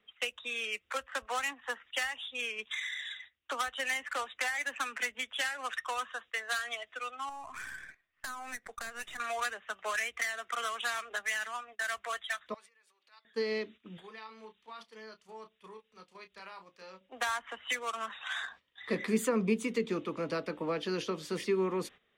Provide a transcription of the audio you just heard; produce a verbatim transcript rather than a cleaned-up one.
всеки път се борим с тях и това, че днеска успях да съм преди тях в такова състезание е трудно. Само ми показва, че мога да се боря и трябва да продължавам да вярвам и да работя. Този резултат е голямо отплащане на твоя труд, на твоята работа. Да, със сигурност. Какви са амбициите ти от тук нататък обаче, защото със сигурност